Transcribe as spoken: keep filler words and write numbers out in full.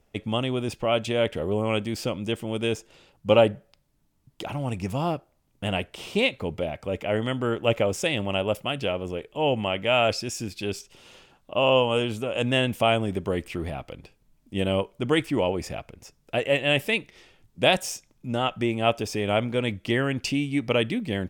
make money with this project, or I really want to do something different with this, but I, I don't want to give up, and I can't go back. Like I remember, like I was saying, when I left my job, I was like, oh my gosh, this is just, oh, there's the, and then finally the breakthrough happened. You know, the breakthrough always happens. I, and I think that's not being out there saying, I'm going to guarantee you, but I do guarantee